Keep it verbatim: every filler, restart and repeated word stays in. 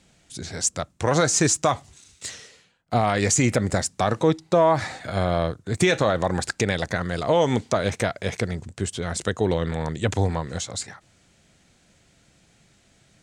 prosessista ää, ja siitä, mitä se tarkoittaa. Ää, tietoa ei varmasti kenelläkään meillä ole, mutta ehkä, ehkä niin kuin pystytään spekuloimaan ja puhumaan myös asiaa.